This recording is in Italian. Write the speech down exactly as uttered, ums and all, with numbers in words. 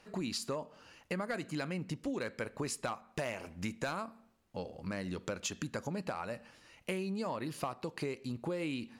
acquisto e magari ti lamenti pure per questa perdita, o meglio percepita come tale, e ignori il fatto che in quei